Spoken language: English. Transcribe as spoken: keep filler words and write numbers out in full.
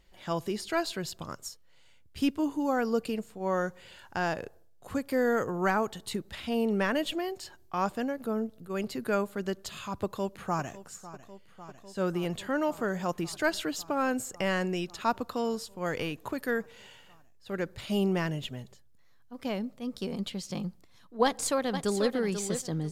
healthy stress response. People who are looking for a quicker route to pain management often are going, going to go for the topical products. So the internal for healthy stress response and the topicals for a quicker sort of pain management. Okay, thank you. Interesting. What sort of what delivery sort of system is